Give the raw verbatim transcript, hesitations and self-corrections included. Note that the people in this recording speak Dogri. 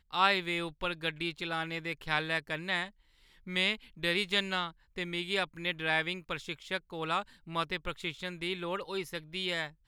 हाईवेऽ उप्पर गड्डी चलाने दे ख्यालै कन्नै में डरी जन्नां ते मिगी अपने ड्राइविंग प्रशिक्षक कोला मते प्रशिक्षण दी लोड़ होई सकदी ऐ।